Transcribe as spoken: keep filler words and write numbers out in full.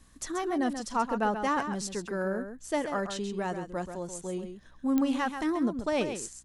Time enough to talk about that, Mister Gurr, said Archie rather breathlessly, when we have found the place.